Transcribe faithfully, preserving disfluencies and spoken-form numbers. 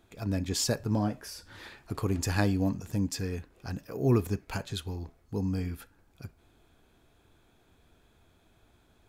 and then just set the mics according to how you want the thing to, and all of the patches will will move